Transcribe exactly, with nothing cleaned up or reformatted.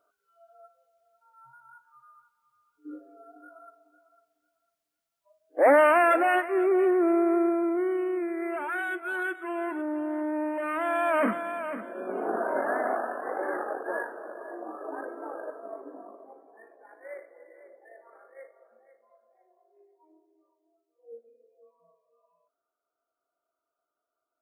قال إني عبد الله